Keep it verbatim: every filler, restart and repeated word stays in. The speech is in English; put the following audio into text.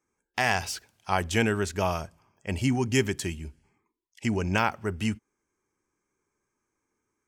Ask our generous God, and he will give it to you. He will not rebuke you.